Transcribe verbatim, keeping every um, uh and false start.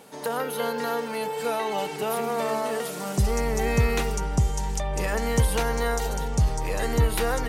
Там за нами холода. Тебе не звони, я не занят, я не занят.